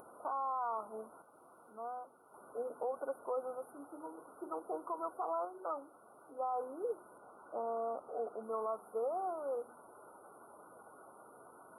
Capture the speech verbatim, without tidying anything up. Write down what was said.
carro, né? E outras coisas assim que não, que não tem como eu falar não. E aí, é, o, o meu lazer